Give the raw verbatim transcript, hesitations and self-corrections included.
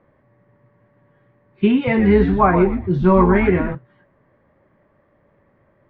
He and his wife, Zoraida,